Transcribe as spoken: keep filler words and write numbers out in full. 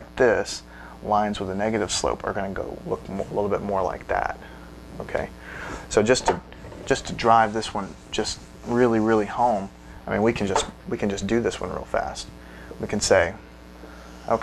this, lines with a negative slope are going to go look more, a little bit more like that. Okay, so just to just to drive this one just really really home, I mean we can just we can just do this one real fast. We can say,